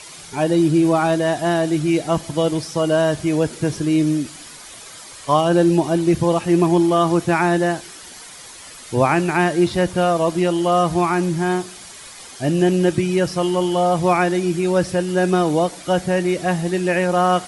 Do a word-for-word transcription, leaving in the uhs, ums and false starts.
عليه وعلى آله أفضل الصلاة والتسليم. قال المؤلف رحمه الله تعالى: وعن عائشة رضي الله عنها أن النبي صلى الله عليه وسلم وقت لأهل العراق